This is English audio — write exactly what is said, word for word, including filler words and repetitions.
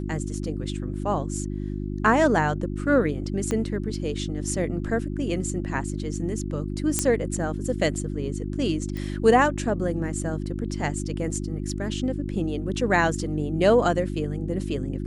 as distinguished from false, I allowed the prurient misinterpretation of certain perfectly innocent passages in this book to assert itself as offensively as it pleased, without troubling myself to protest against an expression of opinion which aroused in me no other feeling than a feeling of